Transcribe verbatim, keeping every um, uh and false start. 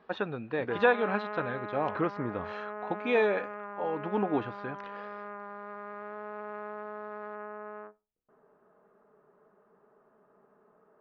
하셨는데 네. 기자회견을 하셨잖아요, 그죠? 그렇습니다. 거기에 어, 누구 누구 오셨어요?